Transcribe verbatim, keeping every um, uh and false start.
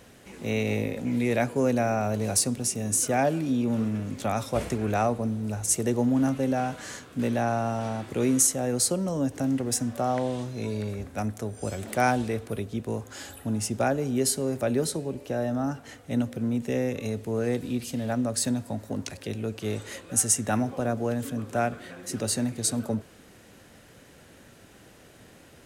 Eh, un liderazgo de la delegación presidencial y un trabajo articulado con las siete comunas de la, de la provincia de Osorno, donde están representados eh, tanto por alcaldes, por equipos municipales, y eso es valioso porque además eh, nos permite eh, poder ir generando acciones conjuntas, que es lo que necesitamos para poder enfrentar situaciones que son complejas.